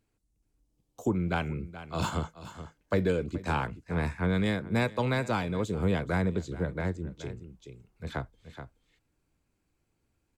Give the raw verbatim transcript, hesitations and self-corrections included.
คุณดันไปเดินผิดทางใช่ไหมเพราะฉะนั้นเนี่ยแน่ต้องแน่ใจนะว่าสิ่งที่เขาอยากได้เนี่ยเป็นสิ่งที่อยากได้จริงๆนะครับนะครับ